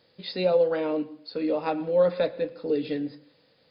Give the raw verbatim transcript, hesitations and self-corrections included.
H C L around so you'll have more effective collisions.